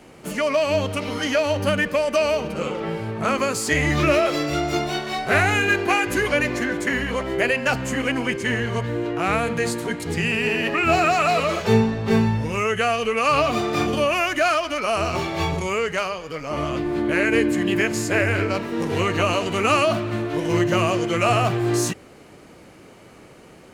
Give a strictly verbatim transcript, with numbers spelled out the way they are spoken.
Violente, brillante, indépendante, invincible. Elle est peinture, elle est culture, elle est nature et nourriture, indestructible. Regarde-la, regarde-la, regarde-la, elle est universelle. Regarde-la, regarde-la.